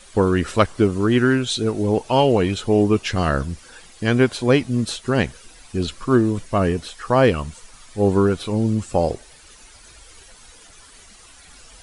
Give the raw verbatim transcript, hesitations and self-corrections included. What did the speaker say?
For reflective readers, it will always hold a charm, and its latent strength is proved by its triumph over its own fault.